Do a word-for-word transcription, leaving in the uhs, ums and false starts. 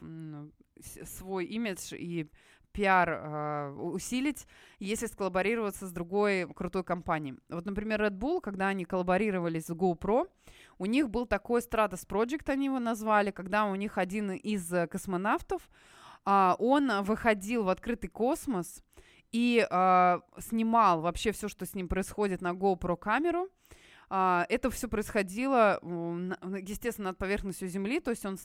свой имидж и пиар э, усилить, если сколлаборироваться с другой крутой компанией. Вот, например, Red Bull, когда они коллаборировались с GoPro, у них был такой Stratos Project, они его назвали, когда у них один из космонавтов, э, он выходил в открытый космос и э, снимал вообще все, что с ним происходит на GoPro камеру. Uh, это все происходило, естественно, над поверхностью Земли, то есть он